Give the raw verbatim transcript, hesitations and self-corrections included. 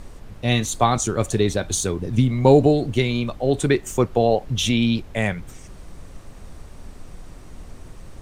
and sponsor of today's episode, the mobile game Ultimate Football G M.